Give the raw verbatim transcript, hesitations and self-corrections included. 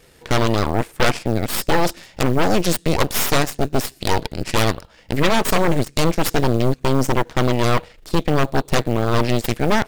coming out, refreshing your skills, and really just be obsessed with this field in general. If you're not someone who's interested in new things that are coming out, keeping up with technologies, if you're not